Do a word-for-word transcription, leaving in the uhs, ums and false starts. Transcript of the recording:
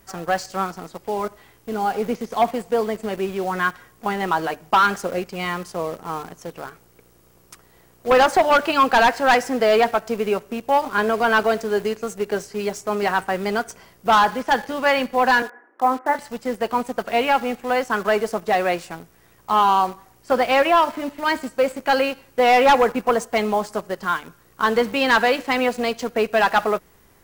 and restaurants and so forth. You know, if this is office buildings, maybe you want to point them at like banks or A T Ms or uh, et cetera. We're also working on characterizing the area of activity of people. I'm not going to go into the details because he just told me I have five minutes. But these are two very important concepts, which is the concept of area of influence and radius of gyration. Um, so the area of influence is basically the area where people spend most of the time. And there's been a very famous Nature paper a couple of